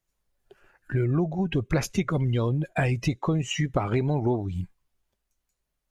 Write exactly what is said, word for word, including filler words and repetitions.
Le logo de Plastic Omnium a été conçu par Raymond Loewy.